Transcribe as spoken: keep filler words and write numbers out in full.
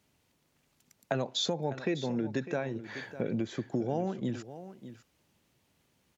Alors, sans rentrer dans le détail euh, de ce courant, il faut